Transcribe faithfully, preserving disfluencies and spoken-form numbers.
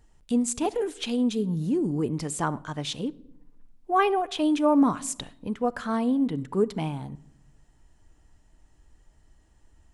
Instead of changing you into some other shape, why not change your master into a kind and good man?